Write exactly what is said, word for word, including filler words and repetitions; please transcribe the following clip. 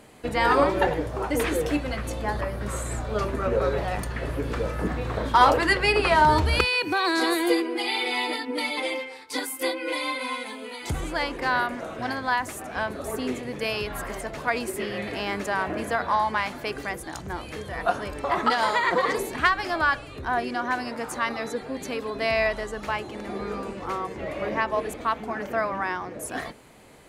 Down. This is keeping it together, this little rope over there. All for the video. This is like um, one of the last um, scenes of the day. It's, it's a party scene, and um, these are all my fake friends. No, no, these are actually, no. Just having a lot, uh, you know, having a good time. There's a pool table there, there's a bike in the room. Um, we have all this popcorn to throw around, so.